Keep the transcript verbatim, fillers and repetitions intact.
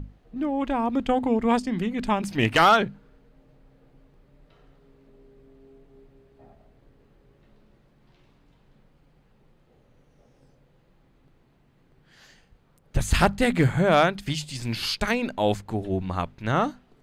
No, der arme Doggo, du hast ihm wehgetan, ist mir egal. Das hat der gehört, wie ich diesen Stein aufgehoben habe, ne?